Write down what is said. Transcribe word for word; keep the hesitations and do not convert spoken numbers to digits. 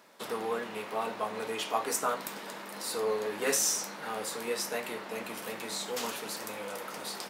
the world, Nepal, Bangladesh, Pakistan. So yes, uh, so yes, thank you, thank you, thank you so much for sending it across.